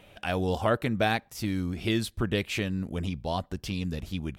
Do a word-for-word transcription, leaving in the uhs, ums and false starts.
I will hearken back to his prediction when he bought the team that he would